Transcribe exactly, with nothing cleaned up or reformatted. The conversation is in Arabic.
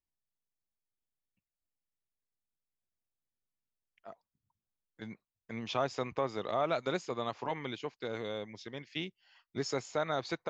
آه، إن إن مش عايز تنتظر. اه لا، ده لسه، ده انا فروم اللي شفت آه، موسمين فيه. لسه السنه في ستة